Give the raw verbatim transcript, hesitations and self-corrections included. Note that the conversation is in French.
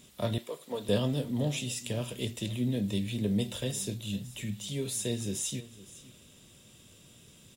À l'époque moderne, Montgiscard était l'une des villes maîtresses du, du diocèse civil.